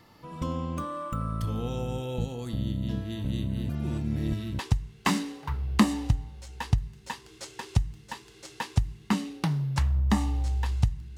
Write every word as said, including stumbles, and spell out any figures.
遠い海